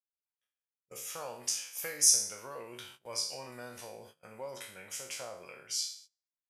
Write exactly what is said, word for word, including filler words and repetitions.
The front, facing the road, was ornamental and welcoming for travelers.